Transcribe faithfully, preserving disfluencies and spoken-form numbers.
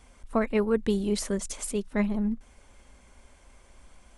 for it would be useless to seek for him.